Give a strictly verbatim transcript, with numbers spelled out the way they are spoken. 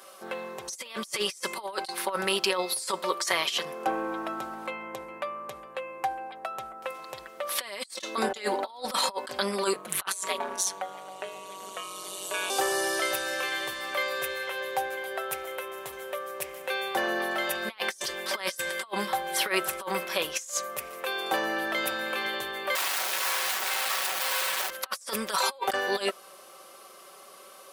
C M C support for medial subluxation. First, undo all the hook and loop fastenings. Next, place the thumb through the thumb piece. Fasten the hook loop